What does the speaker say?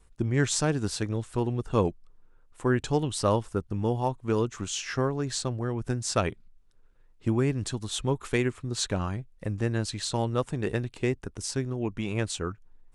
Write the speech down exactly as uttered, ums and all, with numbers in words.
The mere sight of the signal filled him with hope, for he told himself that the Mohawk village was surely somewhere within sight. He waited until the smoke faded from the sky, and then, as he saw nothing to indicate that the signal would be answered,